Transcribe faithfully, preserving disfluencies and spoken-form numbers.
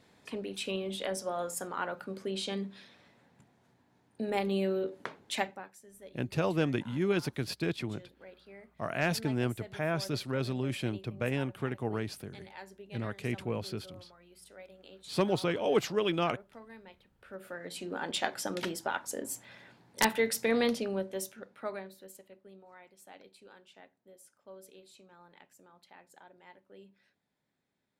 can be changed, as well as some auto completion menu checkboxes that you and tell them that you as a constituent right here are asking like them to pass this resolution to ban critical race theory in our K twelve systems. Some will say, oh, it's really not. A program might prefer to uncheck some of these boxes. After experimenting with this pr program specifically more, I decided to uncheck this close H T M L and X M L tags automatically.